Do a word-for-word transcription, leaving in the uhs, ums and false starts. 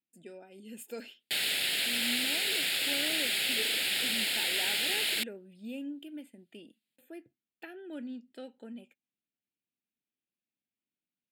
yo ahí estoy. Y no les puedo decir en palabras lo bien que me sentí. Fue tan bonito conectar